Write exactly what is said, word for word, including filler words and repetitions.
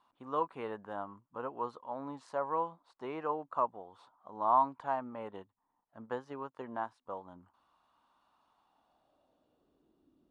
He located them, but it was only several staid old couples, a long time mated, and busy with their nest building.